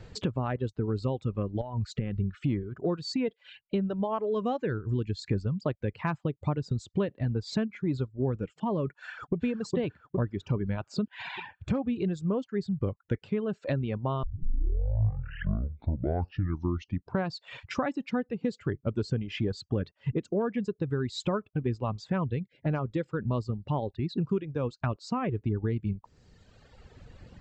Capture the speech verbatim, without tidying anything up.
divide as the result of a long-standing feud, or to see it in the model of other religious schisms, like the Catholic-Protestant split and the centuries of war that followed, would be a mistake, argues Toby Matheson. Toby, in his most recent book, The Caliph and the Imam, from Oxford University Press, tries to chart the history of the Sunni-Shia split, its origins at the very start of Islam's founding, and how different Muslim polities, including those outside of the Arabian